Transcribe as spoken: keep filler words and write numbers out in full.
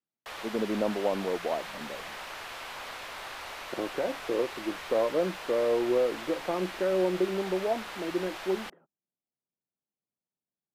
we're going to be number one worldwide one day. Okay, so that's a good start then. So, uh, got a time scale on being number one, maybe next week?